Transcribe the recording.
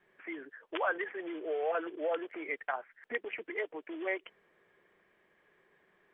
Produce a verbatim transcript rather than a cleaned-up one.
who are listening or who are looking at us. People should be able to work